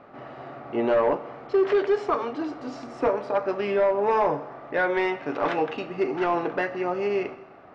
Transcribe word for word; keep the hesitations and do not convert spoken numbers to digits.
You know, just, just, just something, just, just something so I can leave y'all alone. You know what I mean? Because I'm going to keep hitting y'all in the back of your head.